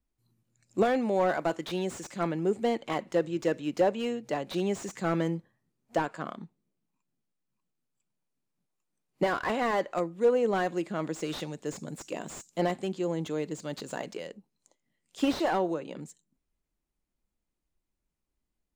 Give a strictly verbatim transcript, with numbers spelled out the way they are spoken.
Learn more about the Genius is Common movement at w w w dot genius is common dot com. Now, I had a really lively conversation with this month's guest, and I think you'll enjoy it as much as I did. Keisha L. Williams.